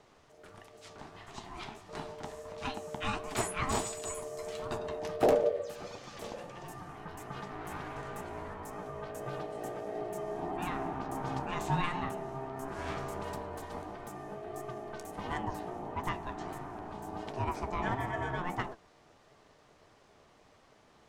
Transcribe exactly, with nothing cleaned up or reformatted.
Fernando, Fernando, no, no, no, no, no, no, no, no.